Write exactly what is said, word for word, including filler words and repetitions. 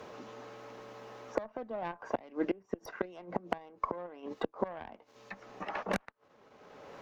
Sulfur dioxide reduces free and combined chlorine to chloride.